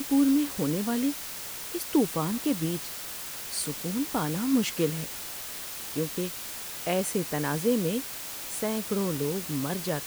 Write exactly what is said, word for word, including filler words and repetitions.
پور میں ہونے والے اس طوفان کے بیچ سکون پانا مشکل ہے، کیونکہ ایسے تنازع میں سینکڑوں لوگ مر جاتے